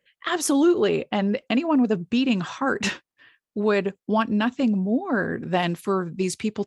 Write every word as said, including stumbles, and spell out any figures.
Absolutely. And anyone with a beating heart would want nothing more than for these people